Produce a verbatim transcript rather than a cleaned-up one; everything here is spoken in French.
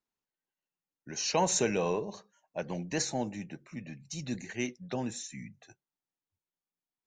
Le Chancellor a donc descendu de plus de dix degrés dans le sud.